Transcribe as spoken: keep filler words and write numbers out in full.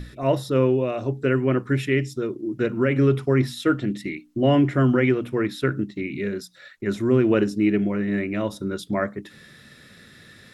Also, I uh, hope that everyone appreciates the, that regulatory certainty, long-term regulatory certainty is, is really what is needed more than anything else in this market